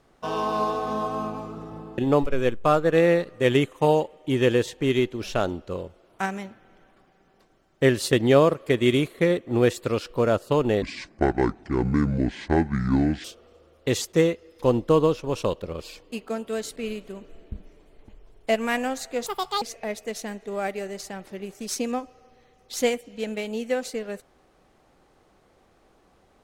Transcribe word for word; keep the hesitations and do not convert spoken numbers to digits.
En nombre del Padre, del Hijo y del Espíritu Santo. Amén. El Señor que dirige nuestros corazones para que amemos a Dios, esté con todos vosotros. Y con tu espíritu. Hermanos que os acercáis a este santuario de San Felicísimo, sed bienvenidos y recibidos.